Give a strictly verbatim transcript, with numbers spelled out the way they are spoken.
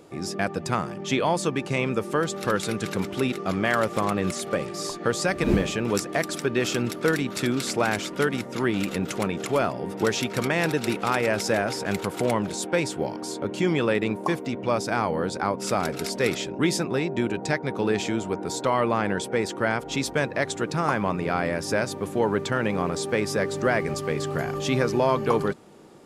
At the time. She also became the first person to complete a marathon in space. Her second mission was Expedition thirty-two slash thirty-three in twenty twelve, where she commanded the I S S and performed spacewalks, accumulating fifty plus hours outside the station. Recently, due to technical issues with the Starliner spacecraft, she spent extra time on the I S S before returning on a SpaceX Dragon spacecraft. She has logged over